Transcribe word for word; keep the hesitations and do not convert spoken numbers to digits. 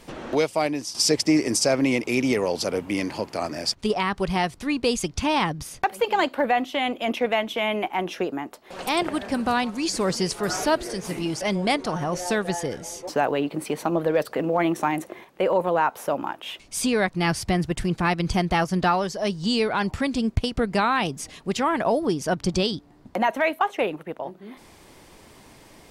We're finding sixty and seventy and eighty year olds that are being hooked on this. The app would have three basic tabs. I was thinking like prevention, intervention, and treatment. And would combine resources for substance abuse and mental health services. So that way you can see some of the risk and warning signs. They overlap so much. C R E C now spends between five and ten thousand dollars a year on printing paper guides, which aren't always up to date. And that's very frustrating for people. Mm-hmm.